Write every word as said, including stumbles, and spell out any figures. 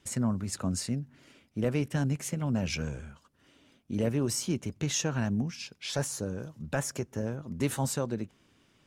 C'est dans le Wisconsin. Il avait été un excellent nageur. Il avait aussi été pêcheur à la mouche, chasseur, basketteur, défenseur de l'équipe.